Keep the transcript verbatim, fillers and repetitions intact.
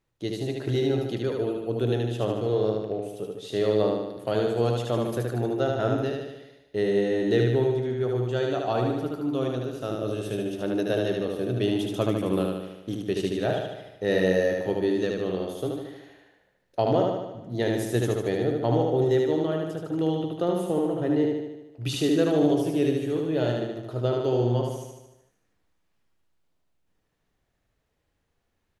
Geçince Cleveland gibi o, o dönemin şampiyon olan, o şey olan, Final Four'a çıkan bir takımında hem de e, LeBron gibi bir hocayla aynı takımda oynadı. Sen az önce söylemiştin, hani neden LeBron söyledin? Benim için tabii ki onlar ilk beşe girer. E, Kobe, LeBron olsun. Ama yani size çok beğeniyorum. Ama o LeBron'la aynı takımda olduktan sonra hani bir şeyler olması gerekiyordu yani. Bu kadar da olmaz.